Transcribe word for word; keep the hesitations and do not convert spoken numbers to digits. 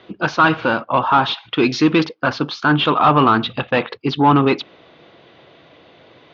A cipher or hash to exhibit a substantial avalanche effect is one of its